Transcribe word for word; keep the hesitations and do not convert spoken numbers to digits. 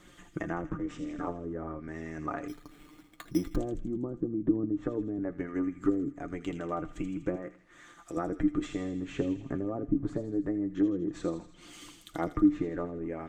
Man, I appreciate all y'all, man. Like, these past few months of me doing the show, man, have been really great. I've been getting a lot of feedback, a lot of people sharing the show, and a lot of people saying that they enjoy it. So I appreciate all of y'all.